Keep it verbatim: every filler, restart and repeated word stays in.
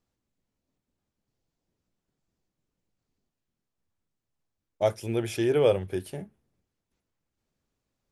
Aklında bir şehir var mı peki?